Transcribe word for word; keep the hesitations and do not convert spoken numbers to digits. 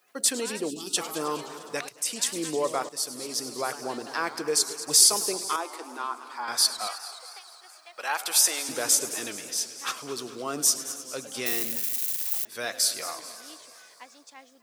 Opportunity to watch a film that could teach me more about this amazing black woman activist was something I could not pass up. But after seeing Best of Enemies, I was once again vexed, y'all.